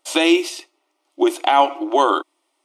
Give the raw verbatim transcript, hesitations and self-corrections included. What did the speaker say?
Faith without work